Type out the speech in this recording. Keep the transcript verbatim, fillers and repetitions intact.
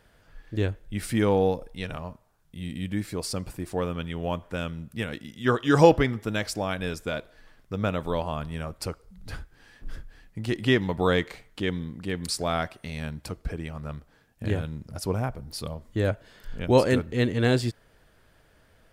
Yeah. You feel, you know, you, you do feel sympathy for them, and you want them, you know, you're you're hoping that the next line is that the men of Rohan, you know, took gave them a break, gave them gave them slack, and took pity on them, and yeah. that's what happened. So yeah, yeah well, and, and and as you